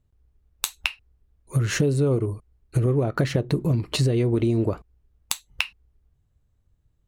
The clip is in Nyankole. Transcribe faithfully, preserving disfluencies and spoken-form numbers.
Orushozi oru nirwo rwakashatu omu kiza y'oburingwa.